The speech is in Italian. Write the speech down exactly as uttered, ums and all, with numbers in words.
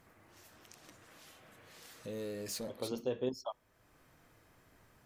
E so- A cosa so- stai pensando?